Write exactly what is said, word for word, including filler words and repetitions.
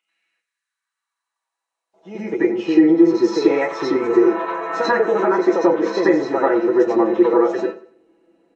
You've been tuned into C F T V. Take the fanatics object sends the range of Ridge Monkey products.